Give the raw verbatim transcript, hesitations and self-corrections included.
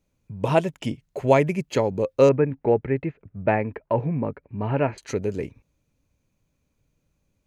ꯚꯥꯔꯠꯀꯤ ꯈ꯭ꯋꯥꯏꯗꯒꯤ ꯆꯥꯎꯕ ꯑꯔꯕꯥꯟ ꯀꯣꯑꯣꯄꯔꯦꯇꯤꯚ ꯕꯦꯡꯛ ꯑꯍꯨꯝꯃꯛ ꯃꯍꯥꯔꯥꯁꯇ꯭ꯔꯗ ꯂꯩ꯫